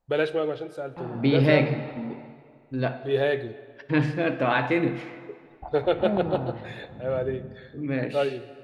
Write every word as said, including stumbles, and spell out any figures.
بلاش مهاجم عشان سالته مدافع. بيهاجم ب... لا. بيهاجم. انت وقعتني. آه. عيب عليك. ماشي. طيب